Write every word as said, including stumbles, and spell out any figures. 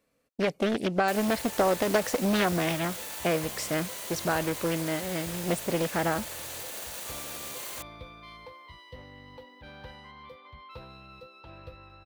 Γιατί η Μπάρμπι μέχρι τότε, εντάξει, μία μέρα έδειξε της Μπάρμπι που είναι με στρίλη χαρά.